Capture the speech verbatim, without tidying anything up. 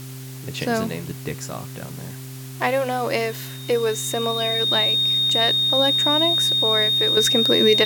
They changed so, the name to Dixoff down there. I don't know if it was similar like Jet Electronics or if it was completely different.